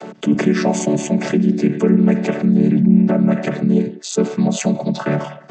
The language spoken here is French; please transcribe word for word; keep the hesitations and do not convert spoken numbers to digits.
Toutes les chansons sont créditées Paul McCartney et Linda McCartney, sauf mention contraire.